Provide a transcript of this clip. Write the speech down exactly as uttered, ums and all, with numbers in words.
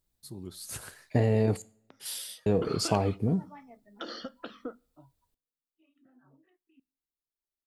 Nasıl oluyorsun? Ee, f- sahip mi?